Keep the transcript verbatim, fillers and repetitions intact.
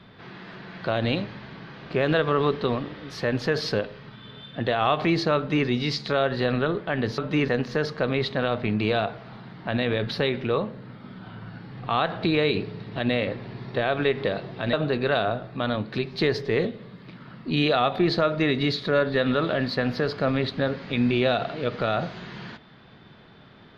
కానీ కేంద్ర ప్రభుత్వం సెన్సెస్ అంటే office of the registrar general and of the census commissioner of India అనే వెబ్సైట్లో ఆర్టీఐ అనే ట్యాబ్లెట్ అనే దగ్గర మనం క్లిక్ చేస్తే ఈ office of the registrar general and census commissioner India యొక్క